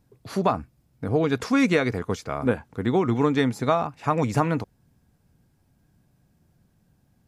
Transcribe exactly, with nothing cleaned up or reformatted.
후반 네, 혹은 이제 투웨이 계약이 될 것이다. 네. 그리고 르브론 제임스가 향후 이, 삼 년 더